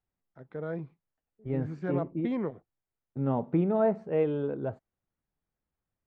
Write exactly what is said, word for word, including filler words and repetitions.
Ah, caray. Y, en- Ese se llama y- y- pino. no, pino es el, la